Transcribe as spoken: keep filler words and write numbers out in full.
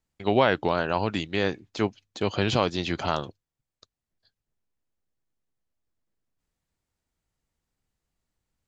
那个外观，然后里面就就很少进去看了。